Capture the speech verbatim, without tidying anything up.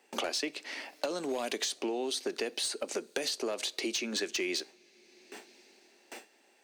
Classic, Ellen White explores the depths of the best-loved teachings of Jesus.